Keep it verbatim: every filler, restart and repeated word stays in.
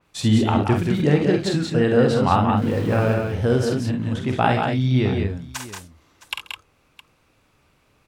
sige, at det er fordi, jeg ikke havde tid, og jeg lavede så meget, meget mere. Jeg havde simpelthen måske bare ikke lige...